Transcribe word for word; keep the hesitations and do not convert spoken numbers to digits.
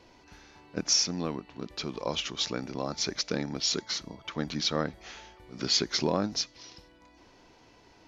It's similar with, with, to the Austral slender line sixteen with six, or twenty, sorry, with the six lines.